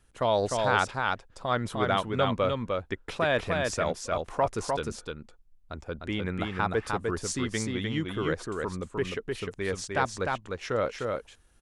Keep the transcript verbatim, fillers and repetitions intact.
Charles, Charles had, had, times without, without number, number declared, declared himself, himself a Protestant, Protestant and had and been, had in, been the in the habit of receiving the Eucharist, Eucharist from the bishops, from the bishops of the established, established church. church.